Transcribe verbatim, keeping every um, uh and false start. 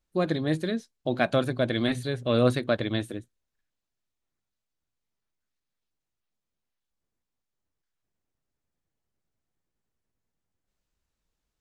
cuatrimestres o catorce cuatrimestres o doce cuatrimestres?